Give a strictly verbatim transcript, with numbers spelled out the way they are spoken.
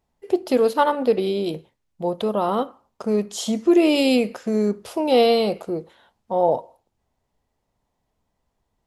피티로 사람들이 뭐더라? 그 지브리 그 풍의 그, 어,